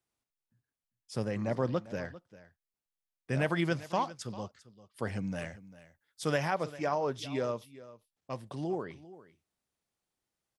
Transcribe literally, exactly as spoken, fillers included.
So they never so looked they never there. Looked there. They yeah. never even they never thought, even to, thought look to look for him there. For him there. So they have so a they theology, have a theology of, of, of glory. glory.